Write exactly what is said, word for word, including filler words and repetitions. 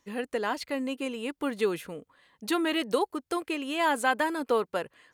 گھر تلاش کرنے کے لیے پرجوش ہوں جو میرے دو کتوں کے لیے آزادانہ طور پر